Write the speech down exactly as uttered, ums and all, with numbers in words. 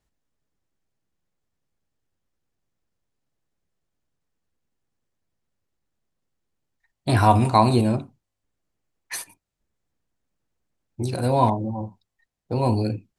Cái hòm không còn gì nữa. Chỉ có đúng không, đúng không? Đúng không người.